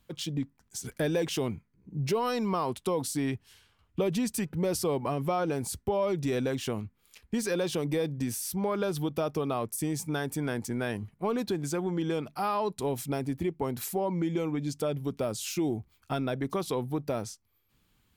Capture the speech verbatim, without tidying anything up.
watch di election join mouth tok say logistics mess up and violence spoil di election. Dis election get di smallest voter turnout since nineteen ninety-nine. Only twenty-seven million out of ninety-three point four million registered voters show, and na because of voters